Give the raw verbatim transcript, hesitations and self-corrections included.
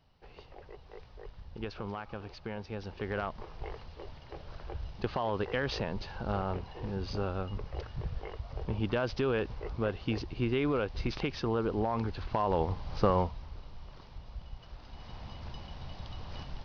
I guess from lack of experience he hasn't figured out to follow the air scent. Um, is uh, he does do it, but he's he's able to. He takes a little bit longer to follow. So